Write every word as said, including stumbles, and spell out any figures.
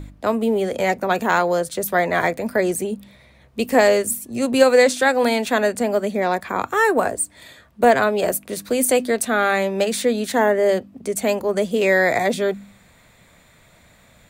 Don't be me acting like how I was just right now, acting crazy. Because you'll be over there struggling, trying to tangle the hair like how I was. But, um, yes, just please take your time. Make sure you try to detangle the hair as you're